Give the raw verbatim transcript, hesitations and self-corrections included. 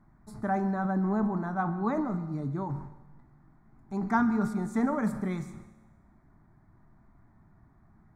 trae nada nuevo, nada bueno, diría yo. En cambio, si en Xenoverse tres